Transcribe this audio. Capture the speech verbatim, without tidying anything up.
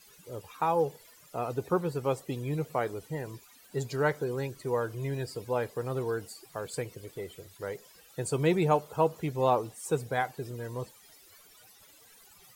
of how uh, the purpose of us being unified with him is directly linked to our newness of life, or in other words, our sanctification, right? And so maybe help help people out. It says baptism there. Most